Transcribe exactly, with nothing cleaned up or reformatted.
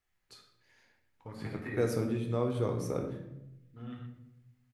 Com A certeza. criação de novos jogos, sabe?